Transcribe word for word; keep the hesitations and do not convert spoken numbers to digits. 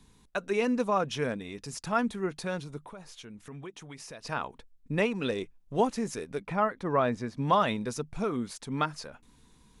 At the end of our journey, it is time to return to the question from which we set out, namely, what is it that characterizes mind as opposed to matter?